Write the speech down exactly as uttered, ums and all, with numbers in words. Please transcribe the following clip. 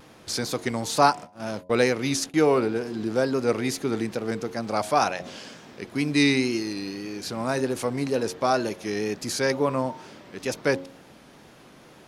nel senso che non sa eh, qual è il rischio, il livello del rischio dell'intervento che andrà a fare, e quindi se non hai delle famiglie alle spalle che ti seguono e ti aspettano